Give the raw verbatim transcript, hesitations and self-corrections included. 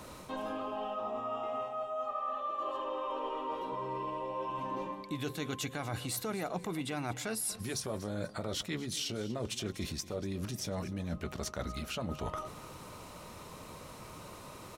I do tego ciekawa historia opowiedziana przez Wiesławę Araszkiewicz, nauczycielkę historii w liceum imienia Piotra Skargi w Szamotułach.